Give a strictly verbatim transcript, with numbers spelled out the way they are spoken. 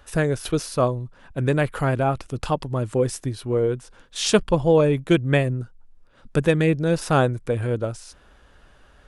sang a Swiss song, and then I cried out at the top of my voice these words, "Ship ahoy, good men!" But they made no sign that they heard us.